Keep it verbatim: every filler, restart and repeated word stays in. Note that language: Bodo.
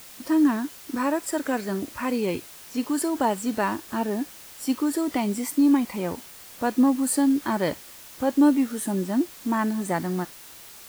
बिथाङा भारत सोरखारजों फारियै जिगुजौ बाजिबा आरो जिगुजौ दाइनजिस्नि मायथाइयाव पद्म भूषण आरो पद्म विभूषणजों मान होजादोंमोन।